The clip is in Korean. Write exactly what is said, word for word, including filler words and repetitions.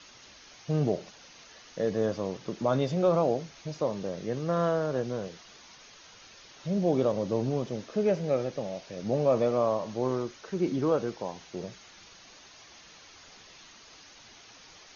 행복에 대해서 또 많이 생각을 하고 했었는데, 옛날에는 행복이란 거 너무 좀 크게 생각을 했던 것 같아. 뭔가 내가 뭘 크게 이뤄야 될 것 같고,